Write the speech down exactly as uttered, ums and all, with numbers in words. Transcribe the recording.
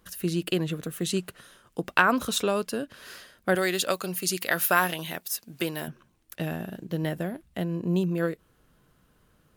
fysiek in. Dus je wordt er fysiek op aangesloten, waardoor je dus ook een fysieke ervaring hebt binnen uh, de Nether. En niet meer